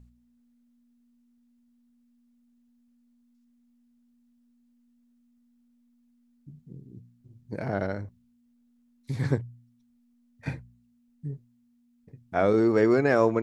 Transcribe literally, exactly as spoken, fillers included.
À. Ừ, vậy bữa nào mình